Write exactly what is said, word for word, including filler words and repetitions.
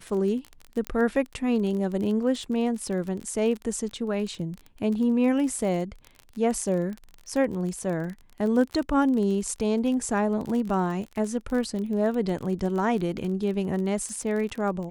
Thankfully, the perfect training of an English manservant saved the situation, and he merely said, "Yes, sir, certainly, sir," and looked upon me standing silently by as a person who evidently delighted in giving unnecessary trouble.